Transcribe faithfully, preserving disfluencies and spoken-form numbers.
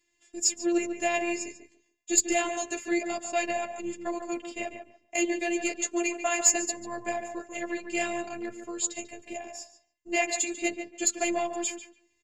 It's really that easy. Just download the free Upside app and use promo code KIP, and you're going to get twenty-five cents or more back for every gallon on your first tank of gas. Next, you hit Just Claim Offers,